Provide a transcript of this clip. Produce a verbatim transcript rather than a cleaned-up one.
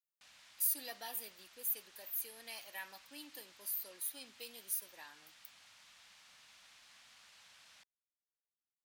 Sulla base di questa educazione Rama V impostò il suo impegno di sovrano.